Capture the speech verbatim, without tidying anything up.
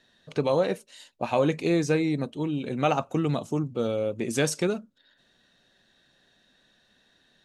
بتبقى واقف وحواليك ايه زي ما تقول الملعب كله مقفول ب- بإزاز كده.